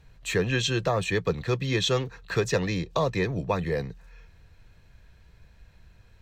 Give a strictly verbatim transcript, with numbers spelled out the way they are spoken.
全日制大学本科毕业生可奖励 二点五万元。